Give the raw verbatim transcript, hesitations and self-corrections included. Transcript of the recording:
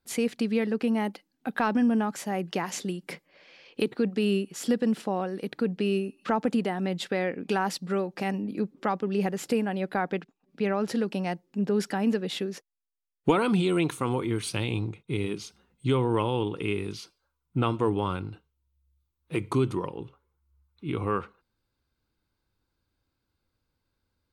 safety, we are looking at a carbon monoxide gas leak. It could be slip and fall. It could be property damage where glass broke and you probably had a stain on your carpet. We are also looking at those kinds of issues. What I'm hearing from what you're saying is your role is, number one, a good role. You're